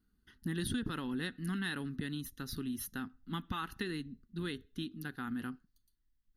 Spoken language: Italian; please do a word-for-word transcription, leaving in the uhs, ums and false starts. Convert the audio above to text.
Nelle sue parole, non era un pianista solista, ma parte dei duetti da camera.